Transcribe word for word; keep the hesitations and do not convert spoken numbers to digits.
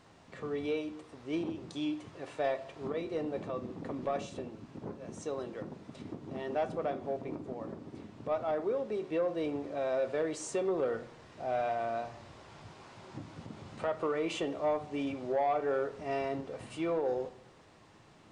create the Geet effect right in the combustion cylinder. And that's what I'm hoping for. But I will be building a very similar uh, preparation of the water and fuel